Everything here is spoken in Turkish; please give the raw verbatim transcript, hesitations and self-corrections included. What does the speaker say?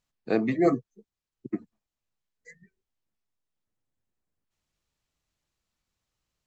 Yani biliyorum.